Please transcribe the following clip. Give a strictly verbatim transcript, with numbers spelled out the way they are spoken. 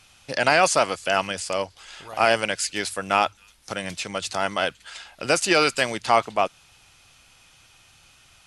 And I also have a family, so I Right. have an excuse for not putting in too much time. I, that's the other thing we talk about